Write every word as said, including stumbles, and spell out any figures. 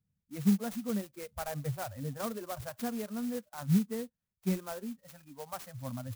Y es un clásico en el que, para empezar, el entrenador del Barça, Xavi Hernández, admite que el Madrid es el equipo más en forma de